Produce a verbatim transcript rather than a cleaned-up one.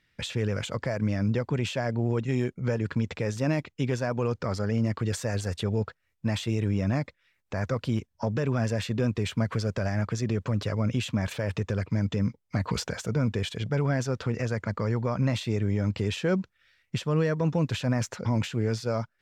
és fél éves akármilyen gyakoriságú, hogy ő velük mit kezdjenek. Igazából ott az a lényeg, hogy a szerzett jogok ne sérüljenek, tehát aki a beruházási döntés meghozatalának az időpontjában ismert feltételek mentén meghozta ezt a döntést és beruházott, hogy ezeknek a joga ne sérüljön később, és valójában pontosan ezt hangsúlyozza